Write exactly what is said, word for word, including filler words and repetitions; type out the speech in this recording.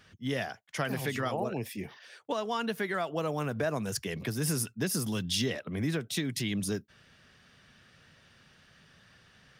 Yeah, trying to figure out what with you. Well, I wanted to figure out what I want to bet on this game because this is this is legit. I mean, these are two teams that